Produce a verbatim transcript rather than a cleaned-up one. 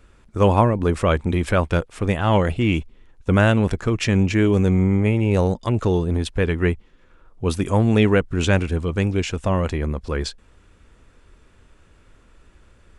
Though horribly frightened, he felt that, for the hour, he, the man with the Cochin Jew and the menial uncle in his pedigree, was the only representative of English authority in the place.